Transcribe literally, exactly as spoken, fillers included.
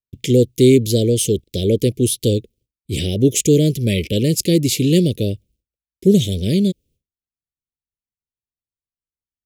इतलो तेंप जालो सोदतालों तें पुस्तक ह्या बूक स्टोरांत मेळटलेंच काय दिशिल्लें म्हाका, पूण हांगांय ना.